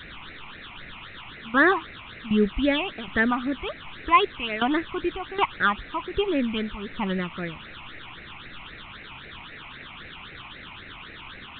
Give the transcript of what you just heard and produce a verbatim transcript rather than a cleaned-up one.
বাহ, U P আই এটা মাহতে প্ৰায় তেৰ লাখ কোটি টকাৰে আঠশ কোটি লেনদেন পৰিচালনা কৰে।